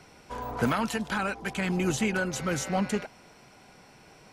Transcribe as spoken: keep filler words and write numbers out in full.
The mountain parrot became New Zealand's most wanted